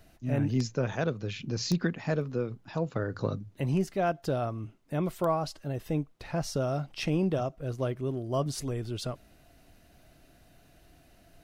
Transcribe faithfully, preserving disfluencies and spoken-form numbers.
Yeah, and he's the head of the sh- the secret head of the Hellfire Club. And he's got um, Emma Frost and I think Tessa chained up as like little love slaves or something.